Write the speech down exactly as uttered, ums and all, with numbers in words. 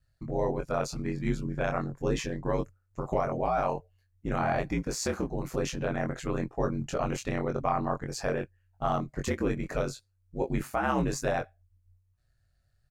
more with uh, some of these views we've had on inflation and growth for quite a while, you know, I, I think the cyclical inflation dynamic is really important to understand where the bond market is headed, um, particularly because what we found is that